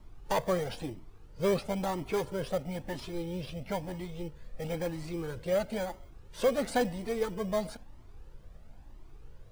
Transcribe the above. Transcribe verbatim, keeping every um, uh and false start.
pa përjashtim. Dhe u shpërndam qoftë me shtatë mijë e pesëqind e njëjin, qoftë me ligjin e legalizimit e tjera tjera. Sot e kësaj dite janë përballë